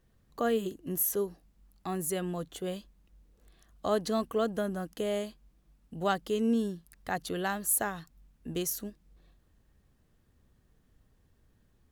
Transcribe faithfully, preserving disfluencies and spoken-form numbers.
Kɔ́ ǹso ɔ̀nzɛ́m mɔ́chwɛ̌ ɔ́jɔ́ŋ klɔ́ dɔ́ndɔ́ kɛ́ bwakení kàtúlámsá bésú.